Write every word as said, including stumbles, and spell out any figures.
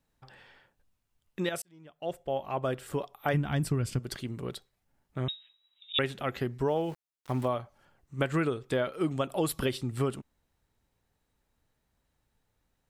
in erster Linie Aufbauarbeit für einen Einzelwrestler betrieben wird. Ne? Rated R K Bro haben wir Matt Riddle, der irgendwann ausbrechen wird.